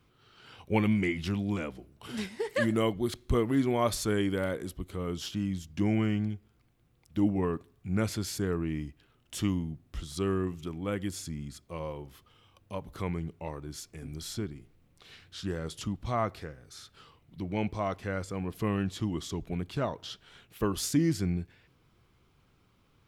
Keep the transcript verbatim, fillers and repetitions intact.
on a major level. You know, but the reason why I say that is because she's doing the work necessary to preserve the legacies of upcoming artists in the city. She has two podcasts. The one podcast I'm referring to is Soap on the Couch. First season